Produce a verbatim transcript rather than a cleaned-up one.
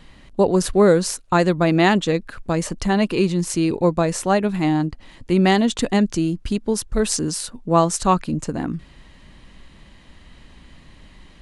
What was worse, either by magic, by satanic agency, or by sleight of hand, they managed to empty people's purses whilst talking to them.